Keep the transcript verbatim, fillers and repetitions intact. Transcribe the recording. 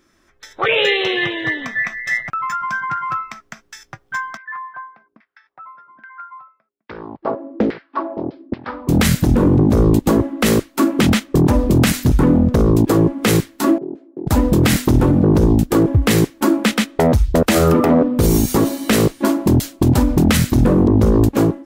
Whee!